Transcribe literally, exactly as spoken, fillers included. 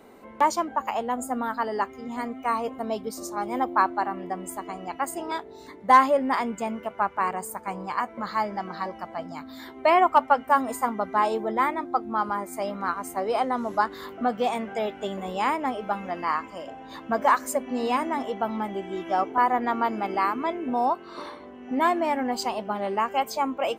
Wala siyang pakialam sa mga kalalakihan kahit na may gusto sa kanya, nagpaparamdam sa kanya. Kasi nga, dahil na andyan ka pa para sa kanya at mahal na mahal ka pa niya. Pero kapag kang isang babae, wala nang pagmamahal sa iyong mga kasawi, alam mo ba, mag-e-entertain na yan ng ibang lalaki. Mag-a-accept niya yan ng ibang manliligaw para naman malaman mo na meron na siyang ibang lalaki at syempre